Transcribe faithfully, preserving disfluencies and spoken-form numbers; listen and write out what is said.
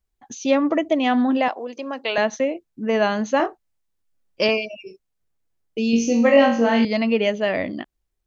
Siempre teníamos la última clase de danza, eh, y siempre danzaba y yo no quería saber nada.